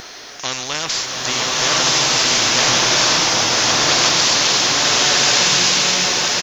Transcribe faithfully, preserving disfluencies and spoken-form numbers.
unless the enemy